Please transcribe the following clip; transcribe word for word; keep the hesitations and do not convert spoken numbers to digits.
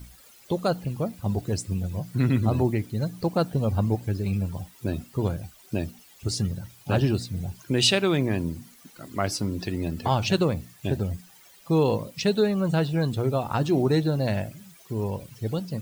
똑같은 걸 반복해서 듣는 거, 반복 읽기는 똑같은 걸 반복해서 읽는 거. 네. 그거예요. 네. 좋습니다. 네. 아주 좋습니다. 근데 쉐도잉은 말씀드리면 돼요. 아, 쉐도잉. 네. 쉐도잉. 그 쉐도잉은 사실은 저희가 아주 오래전에 그 세 번째